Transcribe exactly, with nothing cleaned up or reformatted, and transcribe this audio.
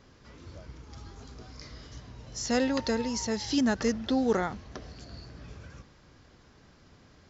салют алиса афина ты дура